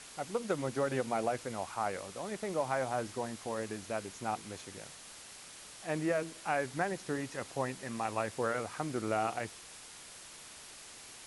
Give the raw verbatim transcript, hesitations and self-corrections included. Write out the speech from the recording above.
I've lived the majority of my life in Ohio. The only thing Ohio has going for it is that it's not Michigan. And yet, I've managed to reach a point in my life where, alhamdulillah, I